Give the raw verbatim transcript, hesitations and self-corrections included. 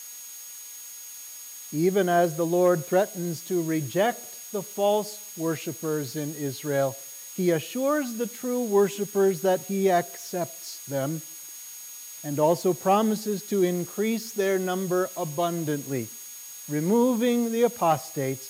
Even as the Lord threatens to reject the false worshipers in Israel, he assures the true worshipers that he accepts them, and also promises to increase their number abundantly, removing the apostates